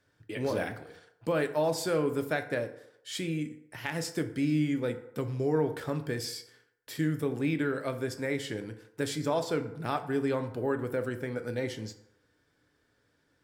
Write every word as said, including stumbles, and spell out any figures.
Exactly. One. But also the fact that she has to be like the moral compass to the leader of this nation, that she's also not really on board with everything that the nation's